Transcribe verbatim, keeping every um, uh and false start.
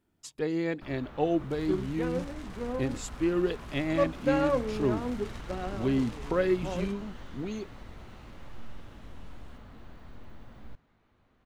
stand and obey you in spirit and in truth. We praise you. We